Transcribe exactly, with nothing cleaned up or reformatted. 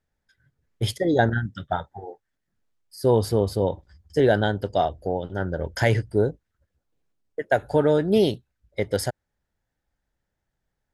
で一人がなんとか、こう、そうそうそう、一人がなんとか、こう、なんだろう、回復してた頃に、えっと、